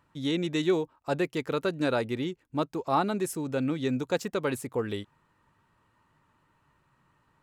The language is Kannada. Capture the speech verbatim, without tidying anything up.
ಏನಿದೆಯೋ ಅದಕ್ಕೆ ಕೃತಜ್ಞರಾಗಿರಿ ಮತ್ತು ಆನಂದಿಸುವುದನ್ನು ಎಂದು ಖಚಿತಪಡಿಸಿಕೊಳ್ಳಿ.